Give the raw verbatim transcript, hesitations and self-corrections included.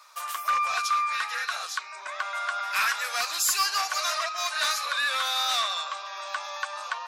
Anyị welụsi onye ọbụla n'obi aṅụrị ya.